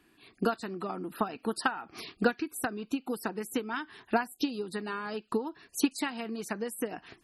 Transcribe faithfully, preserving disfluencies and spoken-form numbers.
गठन गर्नु भएको छ। गठित समितिको सदस्यमा राष्ट्रिय योजना आयोगको शिक्षा हेर्ने सदस्य